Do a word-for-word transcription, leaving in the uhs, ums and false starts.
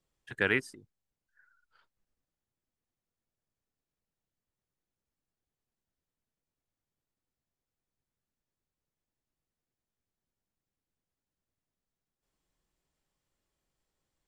شكاريسي.